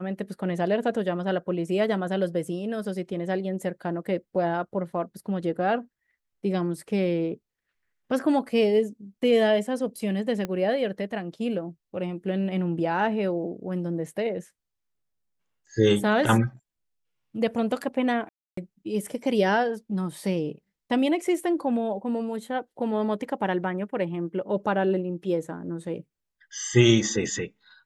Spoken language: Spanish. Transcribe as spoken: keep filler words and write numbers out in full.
pues con esa alerta tú llamas a la policía, llamas a los vecinos o si tienes a alguien cercano que pueda, por favor, pues como llegar, digamos que, pues como que es- te da esas opciones de seguridad de irte tranquilo, por ejemplo, en, en un viaje o, o en donde estés, Sí, ¿sabes? tam- De pronto, qué pena, y es que quería, no sé, también existen como, como mucha, como domótica para el baño, por ejemplo, o para la limpieza, no sé. sí, sí, sí.